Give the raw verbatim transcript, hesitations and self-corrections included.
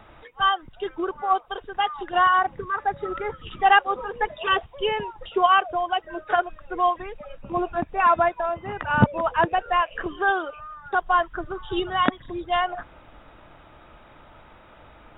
que grupo oturishida chigrar tutmoqda, chunki ikki taraf o'tirsa kaskin shuar to'lash musobaqasi bo'ldi. Bo'lib o'tdi Abay to'ndi. Bu albatta qizil, sapan qizil kiyimlarni kiygan